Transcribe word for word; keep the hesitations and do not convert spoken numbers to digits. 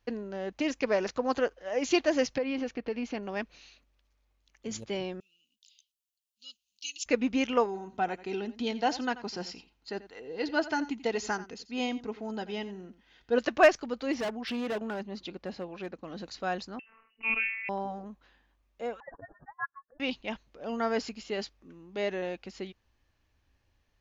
en, eh, tienes que verles como otro, hay ciertas experiencias que te dicen, ¿no ve? Ya. Este, tienes que vivirlo para que lo entiendas, una cosa así. O sea, te- es bastante interesante, es bien profunda, bien... Pero te puedes, como tú dices, aburrir. Alguna vez me has dicho que te has aburrido con los X-Files, ¿no? O, eh, sí, ya, una vez si quisieras mm, ver, eh, qué sé yo.